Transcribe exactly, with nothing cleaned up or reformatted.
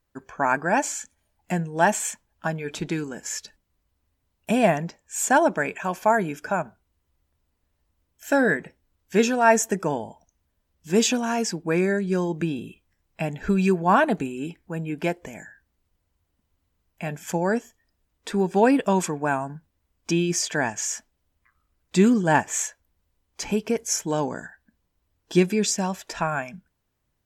your progress and less on your to-do list. And celebrate how far you've come. Third, visualize the goal. Visualize where you'll be and who you want to be when you get there. And fourth, to avoid overwhelm, de-stress. Do less. Take it slower. Give yourself time.